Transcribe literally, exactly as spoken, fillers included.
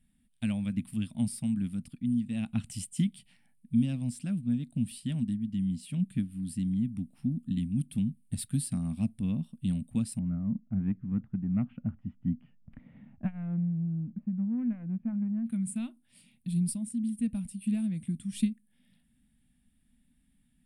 Alors, on va découvrir ensemble votre univers artistique. Mais avant cela, vous m'avez confié en début d'émission que vous aimiez beaucoup les moutons. Est-ce que ça a un rapport, et en quoi ça en a un, avec votre démarche artistique ? euh, C'est drôle de faire le lien comme ça. J'ai une sensibilité particulière avec le toucher.